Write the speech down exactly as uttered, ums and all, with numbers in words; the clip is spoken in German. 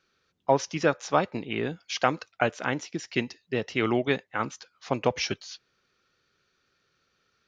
Aus dieser zweiten Ehe stammt als einziges Kind der Theologe Ernst von Dobschütz.